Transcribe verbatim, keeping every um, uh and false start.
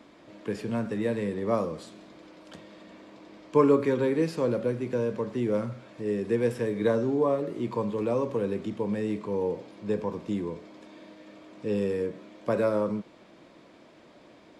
presión arterial elevados. Por lo que el regreso a la práctica deportiva eh, debe ser gradual y controlado por el equipo médico deportivo. Eh, para